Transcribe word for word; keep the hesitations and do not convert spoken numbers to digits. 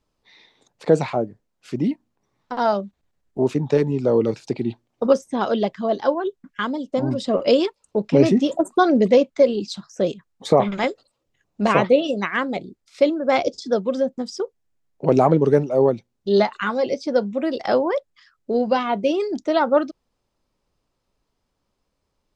في كذا حاجه، في دي اه. وفين تاني لو لو تفتكري. بص هقول لك، هو الاول عمل تامر مم. وشوقية، وكانت ماشي. دي اصلا بدايه الشخصيه. صح تمام. صح بعدين عمل فيلم بقى اتش دبور ذات نفسه. ولا عامل مرجان الاول؟ لا، عمل اتش دبور الاول، وبعدين طلع برضو